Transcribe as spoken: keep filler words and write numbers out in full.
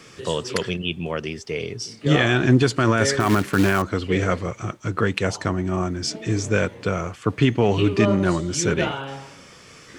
Well, it's what we need more these days. Yeah, and just my last comment for now, because we have a, a great guest coming on, is is that uh, for people who didn't know in the city,